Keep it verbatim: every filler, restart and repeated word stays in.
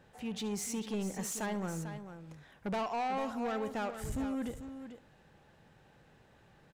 refugees seeking asylum, or about all who are without food